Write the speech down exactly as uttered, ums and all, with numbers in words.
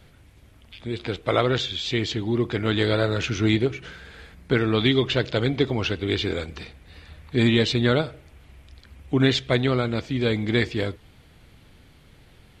Estas palabras sé seguro que no llegarán a sus oídos, pero lo digo exactamente como si estuviese delante. Le diría, señora, una española nacida en Grecia